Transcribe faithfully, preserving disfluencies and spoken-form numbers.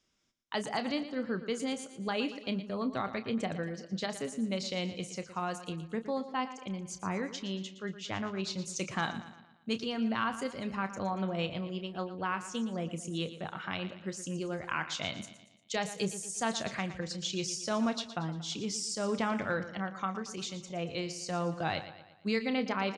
As evident through her business, life, and philanthropic endeavors, Jess's mission is to cause a ripple effect and inspire change for generations to come, making a massive impact along the way and leaving a lasting legacy behind her singular actions. Jess is such a kind person. She is so much fun. She is so down to earth, and our conversation today is so good. We are going to dive